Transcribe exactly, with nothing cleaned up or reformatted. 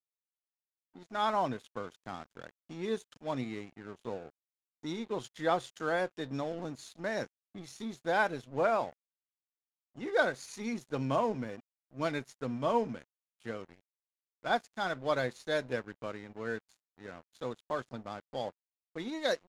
He's not on his first contract. He is twenty-eight years old. The Eagles just drafted Nolan Smith. He sees that as well. You got to seize the moment when it's the moment, Jody. That's kind of what I said to everybody, and where it's, you know, so it's partially my fault. But you got